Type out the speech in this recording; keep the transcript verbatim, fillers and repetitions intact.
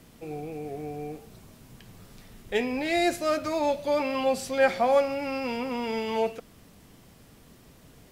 إني صدوق مصلح